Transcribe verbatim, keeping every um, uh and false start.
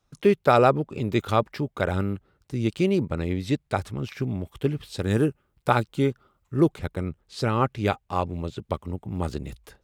تُہۍ تالابُک انتخاب چھِو کران تہٕ یقینی بنٲیِو زِ تتھ منٛز چھِ مُختٔلِف سرٛنیٚر تاکہ لوٗکھ ہٮ۪کَن سرٛانٛٹھ یا آبہٕ منٛزٕ پکنُک مَزٕ نِتھ۔